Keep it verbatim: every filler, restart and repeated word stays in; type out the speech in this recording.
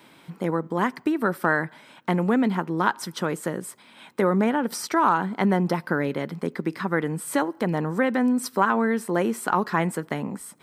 They were black beaver fur, and women had lots of choices. They were made out of straw and then decorated. They could be covered in silk and then ribbons, flowers, lace, all kinds of things.